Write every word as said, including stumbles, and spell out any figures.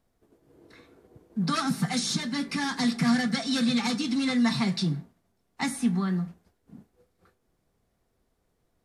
ضعف الشبكة الكهربائية للعديد من المحاكم. السي بوانو.